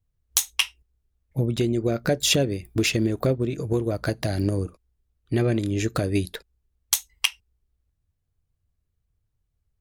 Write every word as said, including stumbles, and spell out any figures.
Obugyenyi bwa katushabe bushemereire kuba buri obw'orwa kataano oru n'abaninyijuka baitu.